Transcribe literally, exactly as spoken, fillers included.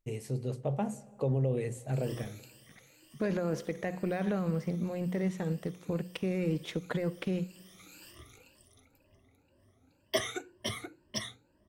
de esos dos papás. ¿Cómo lo ves arrancando? Pues lo espectacular, lo vemos in- muy interesante porque de hecho creo que